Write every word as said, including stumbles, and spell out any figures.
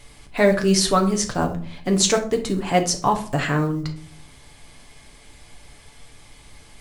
Heracles swung his club and struck the two heads off the hound.